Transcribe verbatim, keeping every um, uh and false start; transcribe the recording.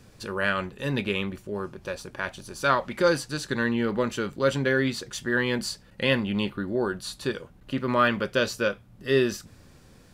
around in the game before Bethesda patches this out, because this can earn you a bunch of legendaries, experience, and unique rewards too. Keep in mind, Bethesda is